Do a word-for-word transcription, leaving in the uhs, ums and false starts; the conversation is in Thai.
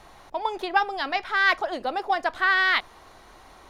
เพราะมึงคิดว่ามึงอ่ะไม่พลาดคนอื่นก็ไม่ควรจะพลาด